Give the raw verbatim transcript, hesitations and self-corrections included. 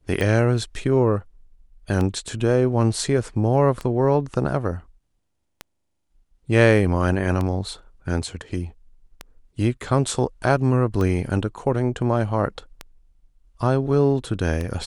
The air is pure, and today one seeth more of the world than ever. Yea, mine animals, answered he, ye counsel admirably and according to my heart. I will today